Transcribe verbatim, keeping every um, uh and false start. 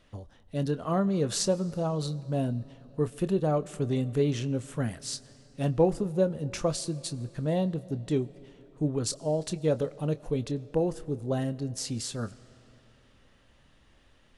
and an army of seven thousand men were fitted out for the invasion of France, and both of them entrusted to the command of the Duke, who was altogether unacquainted both with land and sea service.